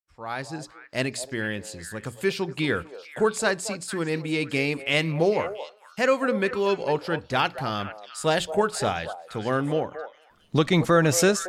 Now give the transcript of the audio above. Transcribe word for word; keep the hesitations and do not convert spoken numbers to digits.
prizes and experiences like official gear, courtside seats to an N B A game, and more. Head over to MichelobUltra dot com slash courtside to learn more. Looking for an assist?